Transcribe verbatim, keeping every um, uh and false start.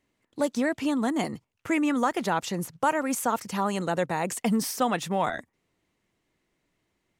Like European linen, premium luggage options, buttery soft Italian leather bags, and so much more.